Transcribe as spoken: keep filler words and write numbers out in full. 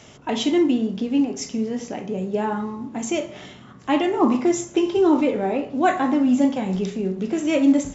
I shouldn't be giving excuses like they're young. I said I don't know, because thinking of it, right, what other reason can I give you? Because they're in the